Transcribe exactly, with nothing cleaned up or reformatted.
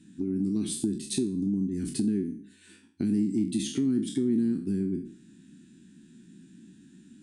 They're in the last thirty-two on the Monday afternoon, and he, he describes going out there with